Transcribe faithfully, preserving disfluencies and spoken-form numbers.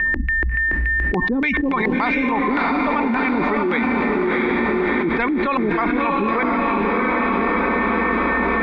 Usted ha visto lo que pasa en los ¿cuánto mandan en los freeways? Usted ha visto lo que pasa en los freeways.